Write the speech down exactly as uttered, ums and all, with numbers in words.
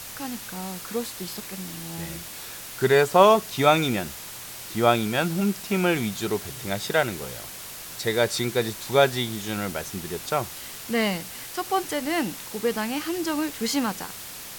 그러니까 그럴 수도 있었겠네요. 네. 그래서 기왕이면 기왕이면 홈팀을 위주로 베팅하시라는 거예요. 제가 지금까지 두 가지 기준을 말씀드렸죠? 네. 첫 번째는 고배당의 함정을 조심하자.